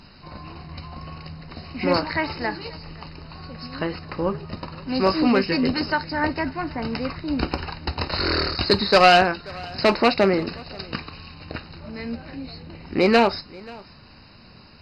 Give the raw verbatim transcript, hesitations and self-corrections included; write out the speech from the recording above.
Je Moi. stresse là. Stress pour. Mais je m'en si fous, moi je le fais. sortir un quatre points, ça me déprime. Ça tu seras cent points, je t'emmène. Même plus. Mais non.